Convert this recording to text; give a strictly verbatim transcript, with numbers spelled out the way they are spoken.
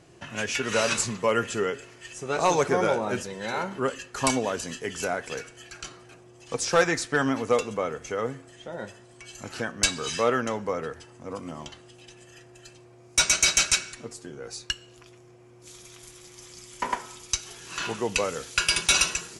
And I should have added some butter to it. So that's oh, look caramelizing, at that. yeah? Right, caramelizing, exactly. Let's try the experiment without the butter, shall we? Sure. I can't remember. Butter, no butter. I don't know. Let's do this. We'll go butter.